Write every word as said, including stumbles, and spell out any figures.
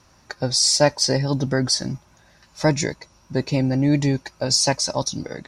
Of Saxe-Hildburghausen, Frederick became the new Duke of Saxe-Altenburg.